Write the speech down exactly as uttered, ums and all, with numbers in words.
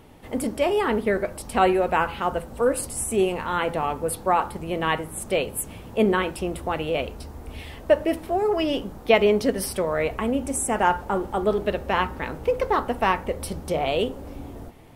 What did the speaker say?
And today I'm here to tell you about how the first seeing eye dog was brought to the United States in nineteen twenty-eight. But before we get into the story, I need to set up a, a little bit of background. Think about the fact that today,